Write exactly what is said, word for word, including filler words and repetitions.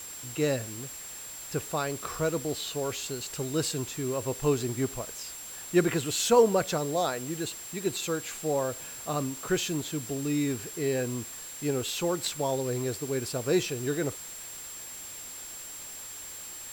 again, to find credible sources to listen to of opposing viewpoints. Yeah, because with so much online, you just you could search for um, Christians who believe in, you know, sword swallowing as the way to salvation. You're going to